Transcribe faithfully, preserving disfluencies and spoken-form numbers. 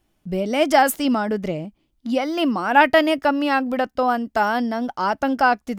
ಬೆಲೆ ಜಾಸ್ತಿ ಮಾಡುದ್ರೆ ಎಲ್ಲಿ ಮಾರಾಟನೇ ಕಮ್ಮಿ ಆಗ್ಬಿಡತ್ತೋ ಅಂತ ನಂಗ್ ಆತಂಕ ಆಗ್ತಿದೆ.